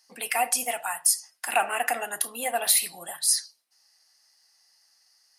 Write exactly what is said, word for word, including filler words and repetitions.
complicats i drapats, que remarquen l'anatomia de les figures.